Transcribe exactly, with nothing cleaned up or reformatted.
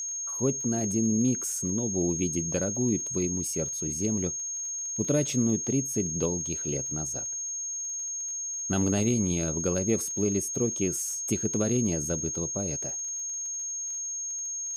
хоть на один миг снова увидеть дорогую твоему сердцу землю, утраченную тридцать долгих лет назад. На мгновение в голове всплыли строки стихотворения забытого поэта.